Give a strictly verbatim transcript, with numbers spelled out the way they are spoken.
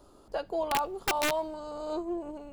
แต่กูรักเขาอะมึง